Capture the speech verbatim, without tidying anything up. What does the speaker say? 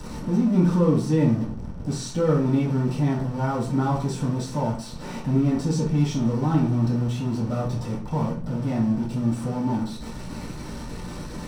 As evening closed in, the stir in the neighboring camp aroused Malchus from his thoughts, and the anticipation of the lion hunt in which he was about to take part again became foremost.